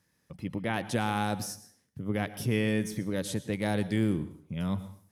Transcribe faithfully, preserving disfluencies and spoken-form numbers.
People got jobs, people got kids, people got shit they got to do, you know?